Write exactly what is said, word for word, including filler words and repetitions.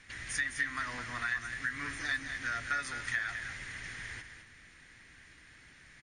Same thing when I remove the bezel cap.